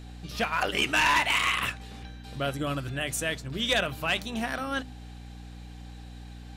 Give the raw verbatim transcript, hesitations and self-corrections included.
Charlie Murder! About to go on to the next section. We got a Viking hat on?